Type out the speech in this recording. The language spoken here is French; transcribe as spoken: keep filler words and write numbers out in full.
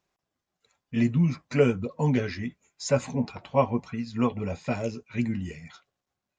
Les douze clubs engagés s'affrontent à trois reprises lors de la phase régulière.